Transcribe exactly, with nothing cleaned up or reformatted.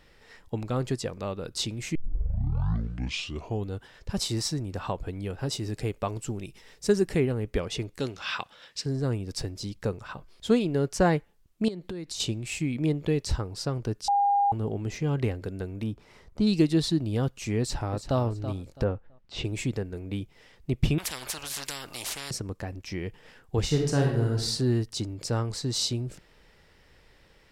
我们刚刚就讲到的情绪的时候呢，他其实是你的好朋友，他其实可以帮助你，甚至可以让你表现更好，甚至让你的成绩更好。所以呢，在面对情绪、面对场上的呢，我们需要两个能力。第一个就是你要觉察到你的情绪的能力。你平常知不知道你现在什么感觉？我现在呢是紧张，是兴奋，